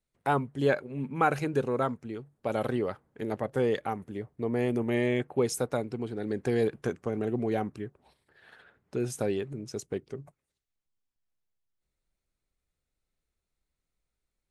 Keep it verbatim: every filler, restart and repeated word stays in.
amplia, un margen de error amplio para arriba, en la parte de amplio. No me, no me cuesta tanto emocionalmente ver- te- ponerme algo muy amplio. Entonces está bien en ese aspecto.